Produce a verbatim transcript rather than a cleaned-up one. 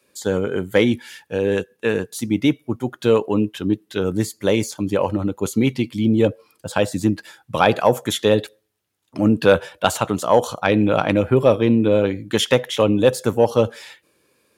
äh, Whey äh, äh, C B D-Produkte und mit äh, This Place haben sie auch noch eine Kosmetiklinie. Das heißt, sie sind breit aufgestellt. Und äh, das hat uns auch ein, eine Hörerin äh, gesteckt schon letzte Woche.